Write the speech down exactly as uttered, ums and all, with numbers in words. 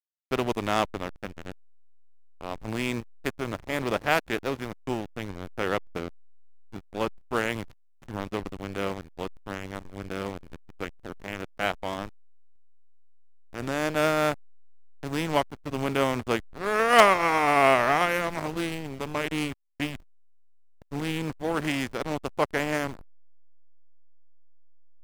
hit him with a nap in our ten minutes. Um, Helene hits him in the hand with a hatchet. That was the only cool thing in the entire episode. His blood spraying, and he runs over the window, and blood spraying on the window, and it's like her hand is half on. And then, uh, Helene walks up to the window and is like, I am Helene, the mighty beast. Helene Voorhees, I don't know what the fuck I am.